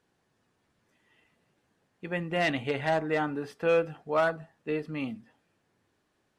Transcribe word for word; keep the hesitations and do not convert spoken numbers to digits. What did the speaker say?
Even then he hardly understood what this meant.